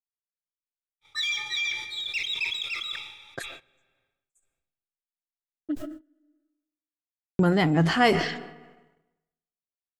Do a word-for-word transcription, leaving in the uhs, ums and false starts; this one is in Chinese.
你们两个太